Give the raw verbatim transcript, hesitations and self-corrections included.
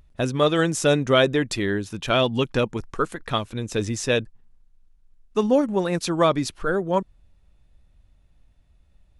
As mother and son dried their tears, the child looked up with perfect confidence as he said, "The Lord will answer Robbie's prayer, won't